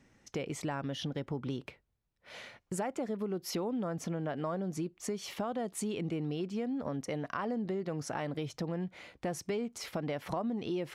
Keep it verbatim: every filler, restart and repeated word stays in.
der Islamischen Republik. Seit der Revolution neunzehnhundertneunundsiebzig fördert sie in den Medien und in allen Bildungseinrichtungen das Bild von der frommen Ehefrau